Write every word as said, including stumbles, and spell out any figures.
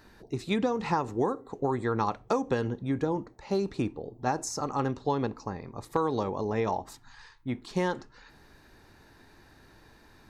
If you don't have work or you're not open, you don't pay people. That's an unemployment claim, a furlough, a layoff. You can't